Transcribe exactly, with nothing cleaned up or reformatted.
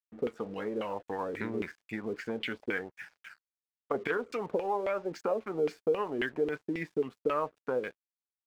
put some weight on for it. He looks he looks interesting. But there's some polarizing stuff in this film. You're gonna see some stuff that